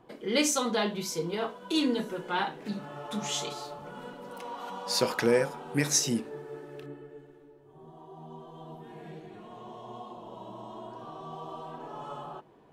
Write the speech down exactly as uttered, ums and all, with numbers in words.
Les sandales du Seigneur, il ne peut pas y toucher. Sœur Claire, merci.